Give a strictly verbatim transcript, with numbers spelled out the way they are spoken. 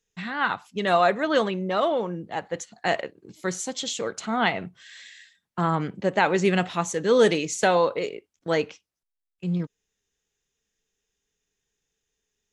half, you know, I'd really only known at the t- uh, for such a short time um, that that was even a possibility. So it, like in your